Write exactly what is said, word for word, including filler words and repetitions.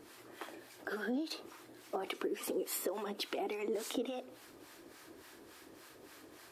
Good. Waterproofing is so much better. Look at it.